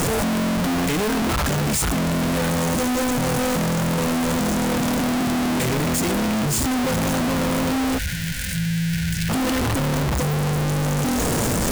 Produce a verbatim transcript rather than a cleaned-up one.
Él acariciaba el su mano.